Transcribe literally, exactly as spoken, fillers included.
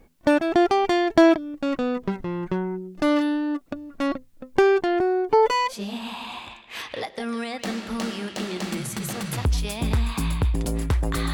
Let the rhythm pull you in. This is so touching.